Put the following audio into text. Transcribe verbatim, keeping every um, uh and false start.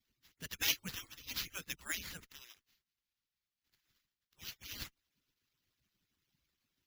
The debate was over the issue of the grace of God.